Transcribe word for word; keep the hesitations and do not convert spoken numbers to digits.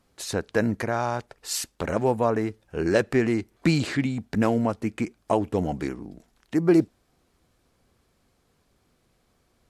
se tenkrát spravovali, lepili píchlí pneumatiky automobilů. Ty byly